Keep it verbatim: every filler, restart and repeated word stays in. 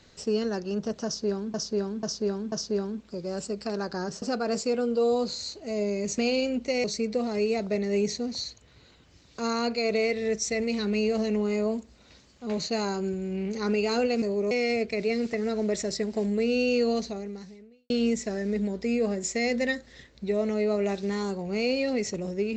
Sí, en la quinta estación, estación, estación, estación, que queda cerca de la casa. Se aparecieron dos eh, mentes, cositos ahí advenedizos a querer ser mis amigos de nuevo. O sea, amigables, me seguro que querían tener una conversación conmigo, saber más de mí, saber mis motivos, etcétera. Yo no iba a hablar nada con ellos y se los dije.